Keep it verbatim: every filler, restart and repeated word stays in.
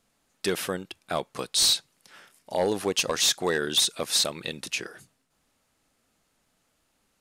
different outputs, all of which are squares of some integer.